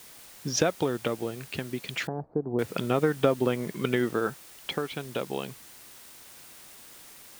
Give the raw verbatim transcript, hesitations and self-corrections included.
Zeppler doubling can be contrasted with another doubling maneuver, Turton doubling.